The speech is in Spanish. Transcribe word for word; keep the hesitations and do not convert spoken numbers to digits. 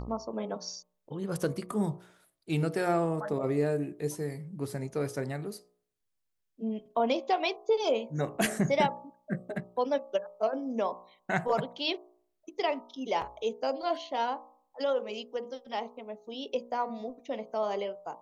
más o menos. Uy, bastantico. ¿Y no te ha dado Bueno, todavía el- ese gusanito de extrañarlos? mm, honestamente, No. sinceramente, fondo del corazón, no. Porque estoy tranquila. Estando allá, algo que me di cuenta una vez que me fui, estaba mucho en estado de alerta.